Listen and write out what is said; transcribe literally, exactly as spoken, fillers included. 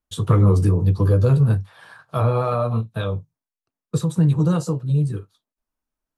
что прогноз сделал неблагодарно, а, собственно, никуда особо не идет.